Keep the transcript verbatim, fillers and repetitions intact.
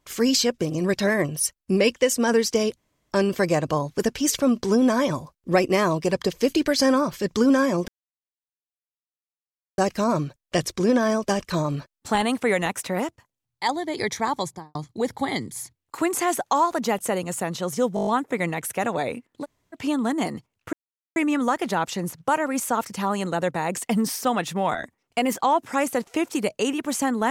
free shipping and returns. Make this Mother's Day unforgettable with a piece from Blue Nile. Right now, get up to fifty percent off at Blue Nile dot com. That's Blue Nile dot com. Planning for your next trip? Elevate your travel style with Quince. Quince has all the jet-setting essentials you'll want for your next getaway. Like European linen, premium luggage options, buttery soft Italian leather bags, and so much more. And is all priced at fifty to eighty percent less